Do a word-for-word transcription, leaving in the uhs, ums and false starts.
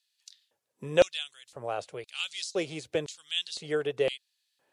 No downgrade from last week. Obviously, he's been tremendous year to date.